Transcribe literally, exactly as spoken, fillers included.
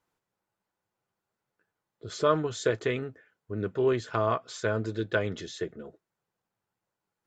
The sun was setting when the boy's heart sounded a danger signal.